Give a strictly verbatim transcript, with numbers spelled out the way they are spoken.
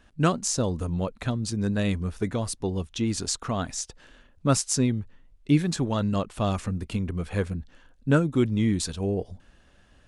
Not seldom what comes in the name of the gospel of Jesus Christ must seem, even to one not far from the kingdom of heaven, no good news at all.